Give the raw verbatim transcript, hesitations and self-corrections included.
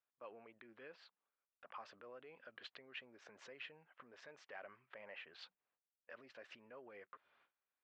But when we do this, the possibility of distinguishing the sensation from the sense datum vanishes. At least I see no way of...